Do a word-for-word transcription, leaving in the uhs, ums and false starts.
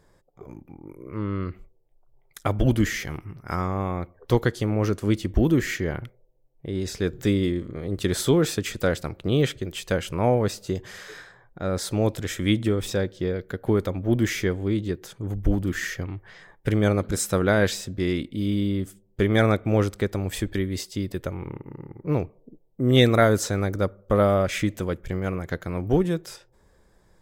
о будущем, а то, каким может выйти будущее, если ты интересуешься, читаешь там книжки, читаешь новости, смотришь видео всякие, какое там будущее выйдет в будущем, примерно представляешь себе, и примерно может к этому все привести, ты там, ну, мне нравится иногда просчитывать примерно, как оно будет,